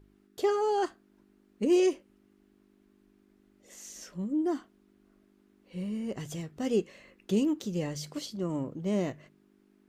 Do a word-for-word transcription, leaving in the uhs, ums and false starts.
キャー、えー、そんな。へえ、あ、じゃあやっぱり元気で足腰のね、